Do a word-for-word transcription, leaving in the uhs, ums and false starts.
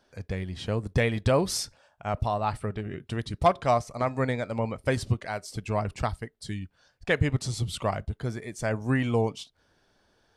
a daily show, The Daily Dose, uh, part of the Afro Diritti podcast. And I'm running at the moment Facebook ads to drive traffic to, to get people to subscribe, because it's a relaunched